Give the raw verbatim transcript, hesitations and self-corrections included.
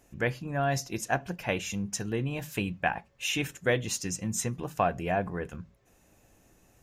recognized its application to linear feedback shift registers and simplified the algorithm.